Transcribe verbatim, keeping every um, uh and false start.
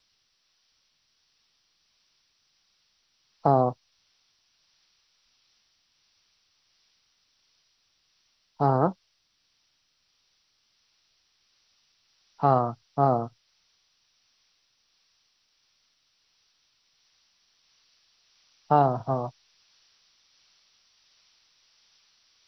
हाँ हाँ हाँ हाँ हाँ हाँ